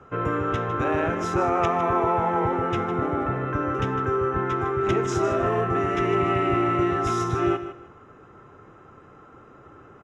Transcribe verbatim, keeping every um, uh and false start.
That's all. It's a